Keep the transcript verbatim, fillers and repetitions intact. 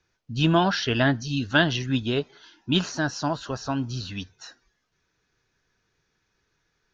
Dimanche et lundi vingt juillet mille cinq cent soixante-dix-huit.